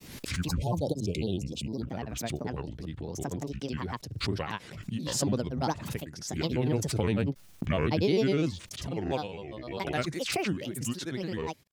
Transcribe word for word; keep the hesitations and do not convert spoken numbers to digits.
You have got the games that you need to have for people. Sometimes you have to track some of the right things that you need to find ideas. It's true. It's like